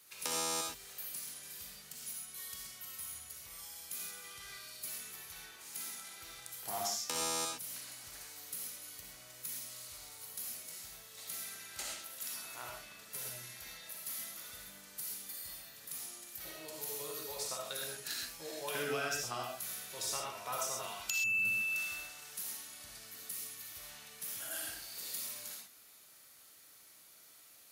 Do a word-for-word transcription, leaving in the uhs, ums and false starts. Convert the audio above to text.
Pass. Who wears the hat? What's that? That's the hat.